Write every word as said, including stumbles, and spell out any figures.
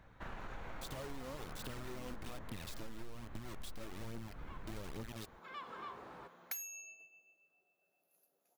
Start your own, start your own podcast, start your own group, start your own, you know, organization.